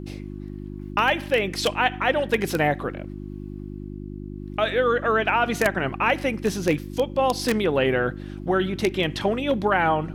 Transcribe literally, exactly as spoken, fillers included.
I think so. I, I don't think it's an acronym uh, or, or an obvious acronym. I think this is a football simulator where you take Antonio Brown,